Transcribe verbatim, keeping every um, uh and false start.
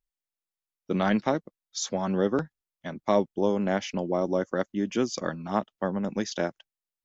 The Ninepipe, Swan River, and Pablo National Wildlife Refuges are not permanently staffed.